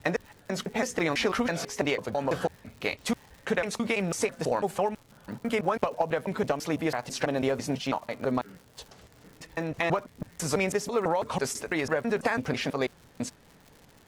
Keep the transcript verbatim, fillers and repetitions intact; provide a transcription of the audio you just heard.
and then capacity on children and steady of the almost game. Two could have two games save the form form game one, but object could dumbly be a static and the other is not the mind. And and what this means this will roll cost three is revenue and prediction for